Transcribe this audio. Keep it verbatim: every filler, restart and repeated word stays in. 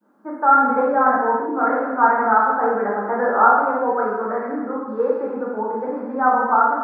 பாகிஸ்தான் இடையிலான போட்டி மழையின் காரணமாக கைவிடப்பட்டது. ஆசிய கோப்பை தொடரின் குரூப் ஏ பிரிவு போட்டியில் இந்தியாவும் பாகிஸ்தான்